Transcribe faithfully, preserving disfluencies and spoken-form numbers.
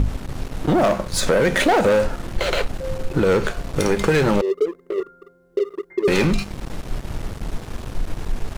Well, it's very clever. Look, when we put it on the beam,